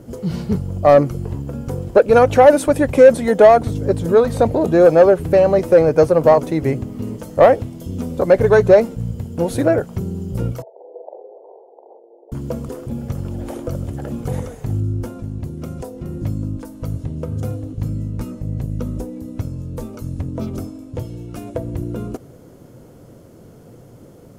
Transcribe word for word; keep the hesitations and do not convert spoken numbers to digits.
um, but, you know, try this with your kids or your dogs. It's really simple to do. Another family thing that doesn't involve T V. All right? So make it a great day, and we'll see you later.